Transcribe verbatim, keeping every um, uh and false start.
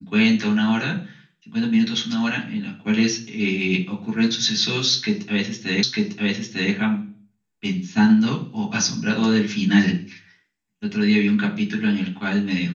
cincuenta, una hora, cincuenta minutos, una hora, en las cuales eh, ocurren sucesos que a veces te, que a veces te dejan pensando o asombrado del final. El otro día vi un capítulo en el cual me